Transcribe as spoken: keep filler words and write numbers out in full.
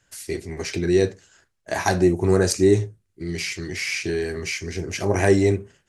في في المشكله ديت. حد بيكون ونس ليه، مش مش مش مش مش امر هين.